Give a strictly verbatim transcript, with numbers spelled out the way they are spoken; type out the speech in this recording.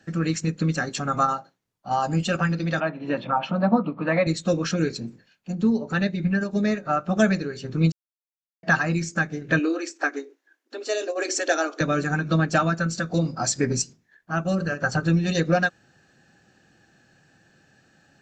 একটু রিস্ক নিতে তুমি চাইছো না, বা মিউচুয়াল ফান্ডে তুমি টাকা দিতে চাইছো না। আসলে দেখো দুটো জায়গায় রিস্ক তো অবশ্যই রয়েছে, কিন্তু ওখানে বিভিন্ন রকমের প্রকারভেদ রয়েছে। তুমি একটা হাই রিস্ক থাকে, একটা লো রিস্ক থাকে। তুমি চাইলে লো রিস্কে টাকা রাখতে পারো, যেখানে তোমার যাওয়ার চান্সটা কম আসবে বেশি। তারপর তাছাড়া তুমি যদি এগুলো না